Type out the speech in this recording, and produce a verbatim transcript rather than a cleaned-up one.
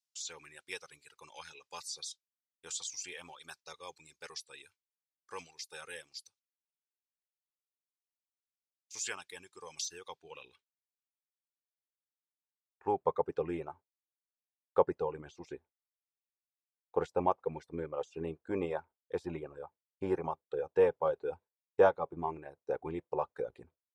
Kolosseumin ja Pietarin kirkon ohella patsas, jossa susiemo imettää kaupungin perustajia, Romulusta ja Reemusta. Susia näkee nyky-Roomassa joka puolella. Luuppa Capitolina. Kapitoolimme susi. Koristaa matkamuista myymälässä niin kyniä, esiliinoja, hiirimattoja, teepaitoja, jääkaapimagneetteja kuin lippalakkejakin.